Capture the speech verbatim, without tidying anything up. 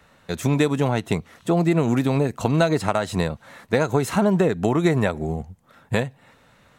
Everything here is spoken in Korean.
중대부중 화이팅. 쫑디는 우리 동네 겁나게 잘하시네요. 내가 거의 사는데 모르겠냐고. 예?